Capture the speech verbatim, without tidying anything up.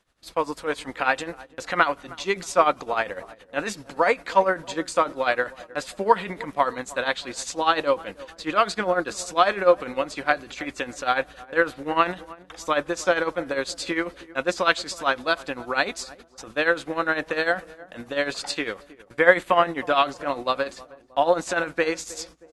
Puzzle toys from Kaijin has come out with the Jigsaw Glider. Now this bright colored Jigsaw Glider has four hidden compartments that actually slide open. So your dog's going to learn to slide it open once you hide the treats inside. There's one, slide this side open, there's two. Now this will actually slide left and right. So there's one right there, and there's two. Very fun, your dog's going to love it. All incentive based.